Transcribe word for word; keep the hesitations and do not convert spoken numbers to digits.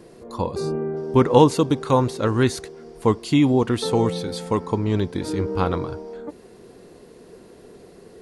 cause, but also becomes a risk for key water sources for communities in Panama.